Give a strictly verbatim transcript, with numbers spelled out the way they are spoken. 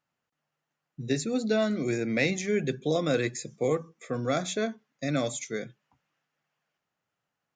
This was done with major diplomatic support from Russia and Austria.